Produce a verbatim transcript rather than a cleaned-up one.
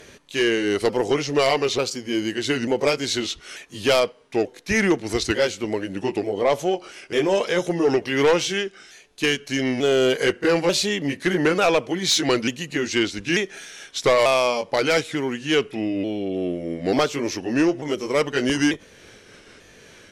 και θα προχωρήσουμε άμεσα στη διαδικασία δημοπράτησης για το κτίριο που θα στεγάσει το μαγνητικό τομογράφο, ενώ έχουμε ολοκληρώσει και την επέμβαση, μικρή μένα, αλλά πολύ σημαντική και ουσιαστική, στα παλιά χειρουργεία του Μωμάτσιου νοσοκομείου που μετατράπηκαν ήδη